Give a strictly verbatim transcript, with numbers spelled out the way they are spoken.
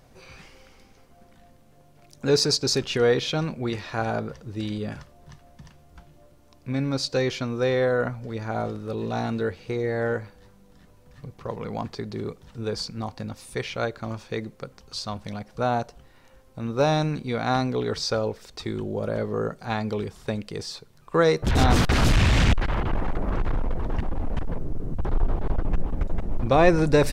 This is the situation. We have the Minmus station there, we have the lander here. We probably want to do this not in a fisheye config, but something like that. And then you angle yourself to whatever angle you think is great, and by the definition